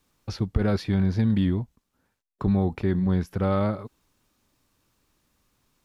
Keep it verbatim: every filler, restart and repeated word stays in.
las operaciones en vivo, como que muestra